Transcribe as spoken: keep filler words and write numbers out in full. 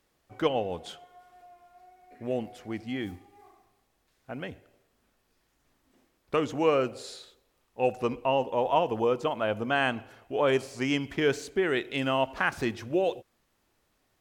God want with you and me? Those words of the, are, are the words, aren't they, of the man with the impure spirit in our passage. What